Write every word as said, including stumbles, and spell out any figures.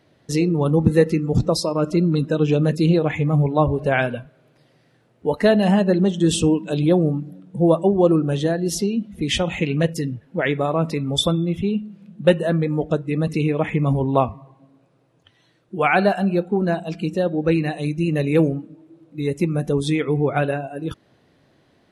ونبذة مختصرة من ترجمته رحمه الله تعالى. وكان هذا المجلس اليوم هو أول المجالس في شرح المتن وعبارات المصنف بدءا من مقدمته رحمه الله. وعلى أن يكون الكتاب بين أيدينا اليوم ليتم توزيعه على الإخوة